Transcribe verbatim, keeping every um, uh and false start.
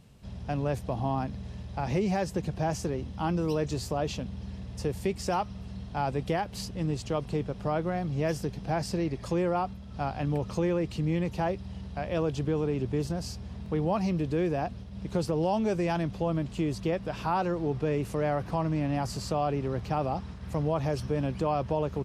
and left behind. Uh, he has the capacity under the legislation to fix up uh, the gaps in this JobKeeper program. He has the capacity to clear up uh, and more clearly communicate uh, eligibility to business. We want him to do that because the longer the unemployment queues get, the harder it will be for our economy and our society to recover from what has been a diabolical